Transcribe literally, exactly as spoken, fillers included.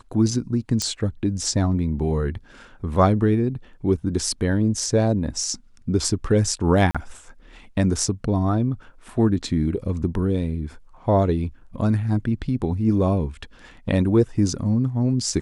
exquisitely constructed sounding board vibrated with the despairing sadness, the suppressed wrath, and the sublime fortitude of the brave, haughty, unhappy people he loved, and with his own homesick